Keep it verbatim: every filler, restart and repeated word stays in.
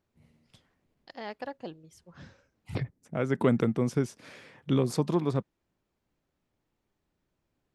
Eh, creo que el mismo. Haz de cuenta, entonces los otros los